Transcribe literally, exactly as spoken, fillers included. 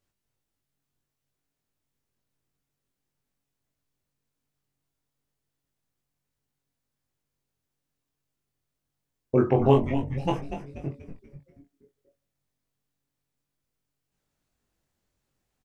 O el popote.